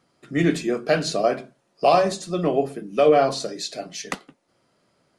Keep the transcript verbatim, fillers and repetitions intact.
The community of Penside lies to the north in Lower Alsace Township.